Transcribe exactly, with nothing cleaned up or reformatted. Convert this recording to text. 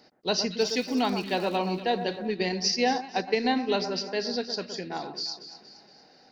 La situació econòmica de la unitat de convivència atenen les despeses excepcionals.